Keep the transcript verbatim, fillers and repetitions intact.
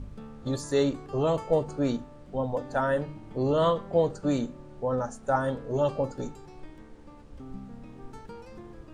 you say rencontrer one more time, rencontrer one last time, rencontrer.